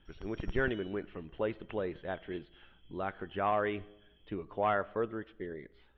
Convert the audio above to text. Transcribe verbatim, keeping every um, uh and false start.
in which a journeyman went from place to place after his Lakharjari to acquire further experience.